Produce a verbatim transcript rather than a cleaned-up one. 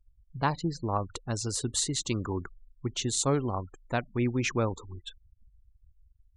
That is loved as a subsisting good, which is so loved that we wish well to it.